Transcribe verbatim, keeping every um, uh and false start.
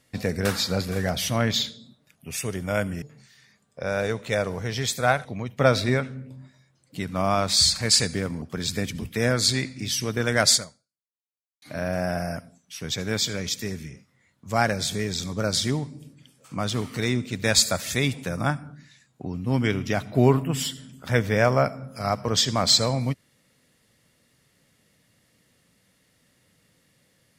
integrantes das delegações do Suriname, eu quero registrar com muito prazer que nós recebemos o presidente Buthelezi e sua delegação. Sua Excelência já esteve várias vezes no Brasil, mas eu creio que desta feita, né, o número de acordos revela a aproximação muito